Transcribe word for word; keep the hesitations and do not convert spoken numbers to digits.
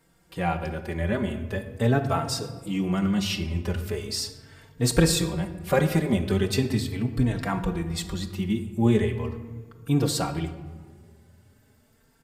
Chiave da tenere a mente è l'Advanced Human Machine Interface. L'espressione fa riferimento ai recenti sviluppi nel campo dei dispositivi wearable, indossabili.